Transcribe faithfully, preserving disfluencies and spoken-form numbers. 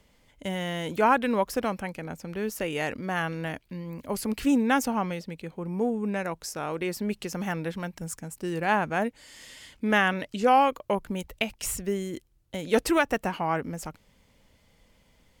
Eh, jag hade nog också de tankarna som du säger, men mm, och som kvinna så har man ju så mycket hormoner också och det är så mycket som händer som man inte ens kan styra över. Men jag och mitt ex, vi, eh, jag tror att detta har med saker.